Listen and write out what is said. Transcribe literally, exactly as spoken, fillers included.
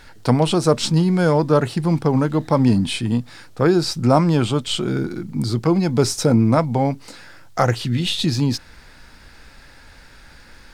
To może zacznijmy od Archiwum Pełnego Pamięci. To jest dla mnie rzecz zupełnie bezcenna, bo archiwiści z instytucji